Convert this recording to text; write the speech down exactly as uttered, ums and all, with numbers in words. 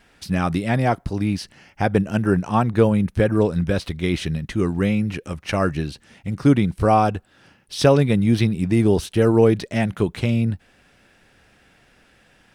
Now, the Antioch police have been under an ongoing federal investigation into a range of charges, including fraud, selling and using illegal steroids and cocaine,